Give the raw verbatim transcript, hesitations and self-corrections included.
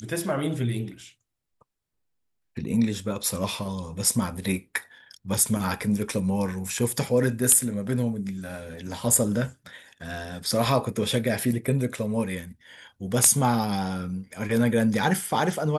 بتسمع مين في الانجليش؟ في الانجليش بقى بصراحة بسمع دريك، بسمع كندريك لامار، وشفت حوار الدس اللي ما بينهم ال- اللي حصل ده. آه، بصراحة كنت بشجع فيه لكندريك لامار يعني. وبسمع آه، اريانا جراندي. عارف عارف انواع